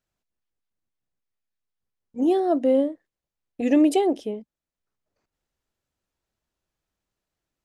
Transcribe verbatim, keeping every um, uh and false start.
Niye abi? Yürümeyeceksin ki.